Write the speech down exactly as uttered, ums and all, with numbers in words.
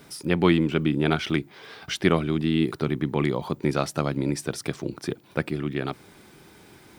nebojím, že by nenašli štyroch ľudí, ktorí by boli ochotní zastávať ministerské funkcie. Takých ľudí je na